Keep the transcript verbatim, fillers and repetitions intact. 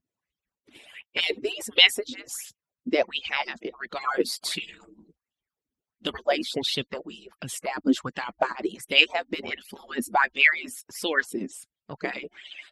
And these messages that we have in regards to the relationship that we've established with our bodies, they have been influenced by various sources, okay?